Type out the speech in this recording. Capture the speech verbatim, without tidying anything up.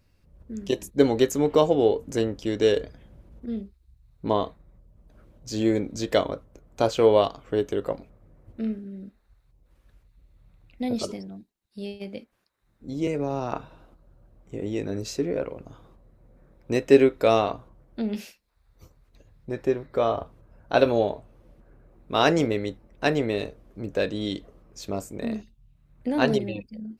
うん。月、でも月木はほぼ全休で、うん。まあ、自由時間は多少は増えてるかも。うん。うん。だから、何してんの家で。家は、いや、家何してるやろうな。寝てるか、うん。寝てるか、あ、でも、まあ、アニメみ、アニメ見たりしますね。うん。何のアニメ、アニメ見てんの？